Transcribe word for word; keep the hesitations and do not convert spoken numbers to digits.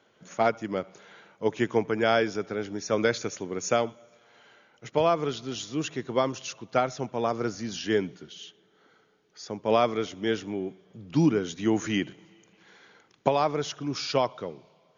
Fátima, ou que acompanhais a transmissão desta celebração, as palavras de Jesus que acabamos de escutar são palavras exigentes, são palavras mesmo duras de ouvir, palavras que nos chocam,